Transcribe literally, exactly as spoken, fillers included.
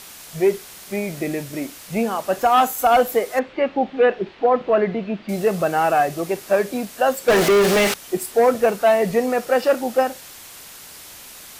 With speed delivery. जी हाँ, पचास साल से एसके कुकवेयर एक्सपोर्ट क्वालिटी की चीजें बना रहा है, जो कि तीस प्लस कंट्रीज में एक्सपोर्ट करता है, जिनमें प्रेशर कुकर,